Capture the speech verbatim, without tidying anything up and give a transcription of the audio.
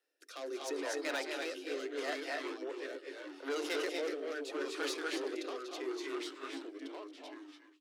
colleagues in there, and I can't really get more. I really can't get more than one or two person to talk to.